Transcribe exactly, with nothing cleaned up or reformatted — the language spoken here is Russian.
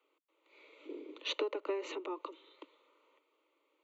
Что такая собака?